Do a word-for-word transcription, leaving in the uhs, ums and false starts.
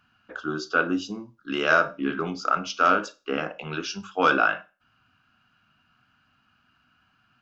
der klösterlichen Lehrbildungsanstalt der englischen Fräulein.